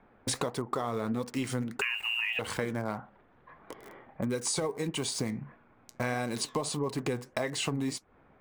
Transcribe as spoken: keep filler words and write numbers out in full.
Katukala, not even genera. And that's so interesting. And it's possible to get eggs from these